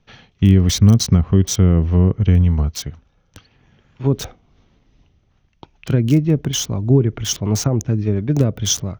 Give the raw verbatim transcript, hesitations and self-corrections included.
и восемнадцать находятся в реанимации. Вот. Трагедия пришла, горе пришло, на самом-то деле беда пришла.